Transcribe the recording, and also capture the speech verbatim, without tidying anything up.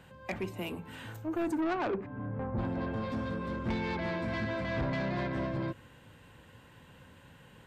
everything. I'm going to go out.